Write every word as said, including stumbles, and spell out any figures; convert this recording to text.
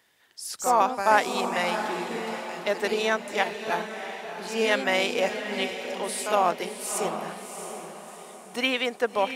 Skapa i mig, Gud, ett rent hjärta. Ge mig ett nytt och stadigt sinne. Driv inte bort